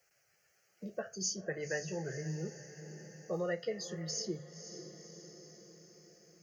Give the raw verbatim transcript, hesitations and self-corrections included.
Il participe à l'évasion de Hainaut, pendant laquelle celui-ci est